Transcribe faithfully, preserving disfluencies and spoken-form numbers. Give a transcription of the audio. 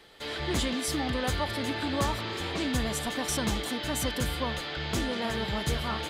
Le gémissement de la porte du couloir. Il ne laissera personne entrer, pas cette fois. Il est là, le roi des rats.